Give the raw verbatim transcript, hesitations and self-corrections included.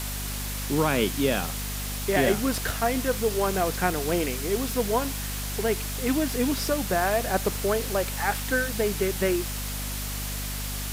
Right, yeah. yeah. Yeah, it was kind of the one that was kind of waning. It was the one, like, it was it was so bad at the point, like, after they did, they...